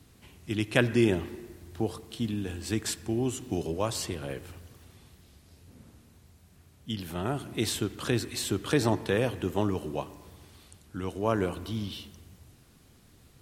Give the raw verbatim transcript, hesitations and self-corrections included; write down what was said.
et les Chaldéens pour qu'ils exposent au roi ses rêves. Ils vinrent et se, pré- et se présentèrent devant le roi. Le roi leur dit